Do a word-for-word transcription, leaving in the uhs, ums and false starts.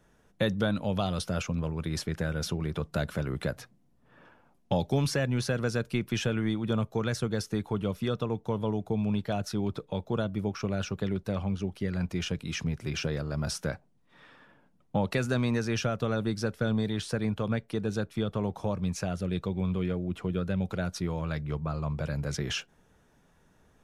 Egyben a választáson való részvételre szólították fel őket. A komszernyű szervezet képviselői ugyanakkor leszögezték, hogy a fiatalokkal való kommunikációt a korábbi voksolások előtt elhangzó kijelentések ismétlése jellemezte. A kezdeményezés által elvégzett felmérés szerint a megkérdezett fiatalok harminc százaléka gondolja úgy, hogy a demokrácia a legjobb államberendezés.